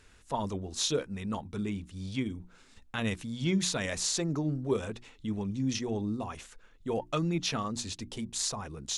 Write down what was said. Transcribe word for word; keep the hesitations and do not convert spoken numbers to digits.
Father will certainly not believe you. And if you say a single word, you will lose your life. Your only chance is to keep silence.